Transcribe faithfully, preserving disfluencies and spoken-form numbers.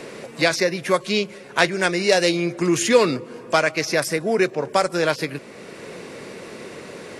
Ya se ha dicho aquí, hay una medida de inclusión para que se asegure por parte de la Secretaría